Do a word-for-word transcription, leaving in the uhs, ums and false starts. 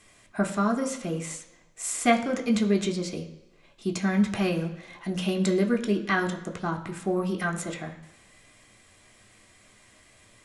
Her father's face settled into rigidity. He turned pale and came deliberately out of the plot before he answered her.